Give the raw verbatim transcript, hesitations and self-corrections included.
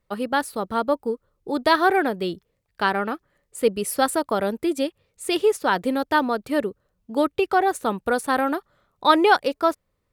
କହିବା ସ୍ବଭାବକୁ ଉଦାହରଣ ଦେଇ, କାରଣ ସେ ବିଶ୍ୱାସ କରନ୍ତି ଯେ ସେହି ସ୍ଵାଧୀନତା ମଧ୍ୟରୁ ଗୋଟିକର ସମ୍ପ୍ରସାରଣ ଅନ୍ୟ ଏକ